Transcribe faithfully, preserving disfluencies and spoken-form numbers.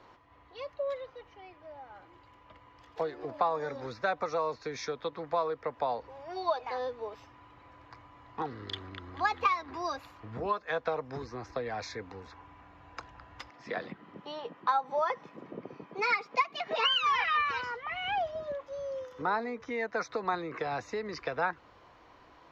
Я тоже хочу играть. Ой, упал гарбуз. Дай, пожалуйста, еще. Тот упал и пропал. Вот арбуз. Вот арбуз. Вот это арбуз, настоящий арбуз. Взяли. И, а вот... На, что ты хочешь? Маленький. Маленький, это что маленькая? Семечка, да?